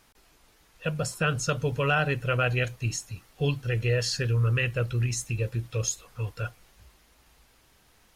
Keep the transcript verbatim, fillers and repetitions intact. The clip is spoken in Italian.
È abbastanza popolare tra vari artisti, oltre che essere una meta turistica piuttosto nota.